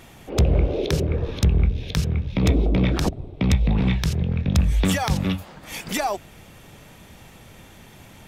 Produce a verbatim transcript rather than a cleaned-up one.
Yo, yo.